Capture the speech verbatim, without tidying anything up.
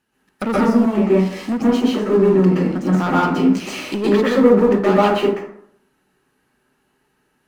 Розумійте, ми всі щасливі люди, насправді. І якщо ви будете бачити